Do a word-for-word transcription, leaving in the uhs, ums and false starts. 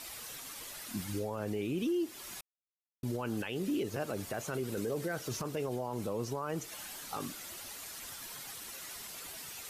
one eighty, one ninety. Is that like, that's not even the middle ground? So something along those lines. Um,